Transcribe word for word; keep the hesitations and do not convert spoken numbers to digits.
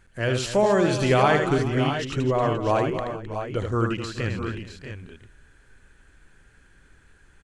As far as the eye could reach to our right, the herd extended.